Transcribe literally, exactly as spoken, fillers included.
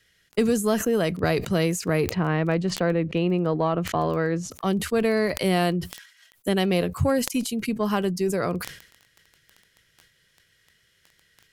It was luckily like right place, right time. I just started gaining a lot of followers on Twitter, and then I made a course teaching people how to do their own